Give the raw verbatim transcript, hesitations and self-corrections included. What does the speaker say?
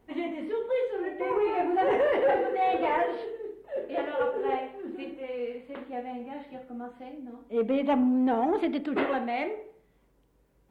J'ai des surprises sur le thé. Oui, mais vous avez un gage. Et alors après, c'était celle qui avait un gage qui recommençait, non? Eh bien, non, c'était toujours la même.